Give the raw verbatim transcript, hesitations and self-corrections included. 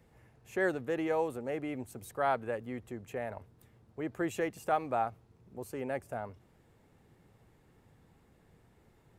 share the videos, and maybe even subscribe to that YouTube channel. We appreciate you stopping by. We'll see you next time.